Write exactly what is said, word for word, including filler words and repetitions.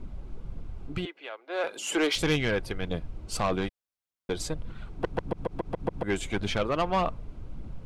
B P M'de süreçlerin yönetimini sağlıyor. Bu gözüküyor dışarıdan ama